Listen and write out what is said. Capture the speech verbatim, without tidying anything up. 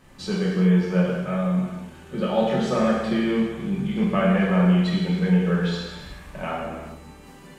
Specifically is that um, there's an ultrasonic tube. You can find him on YouTube and Thingiverse. Um,